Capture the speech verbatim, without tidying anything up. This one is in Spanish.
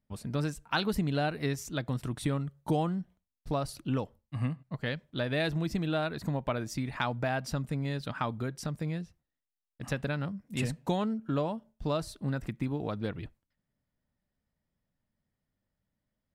Entonces, algo similar es la construcción con plus lo. Uh-huh. Okay. La idea es muy similar. Es como para decir how bad something is o how good something is, etcétera, ¿no? Y sí. es con lo plus un adjetivo o adverbio.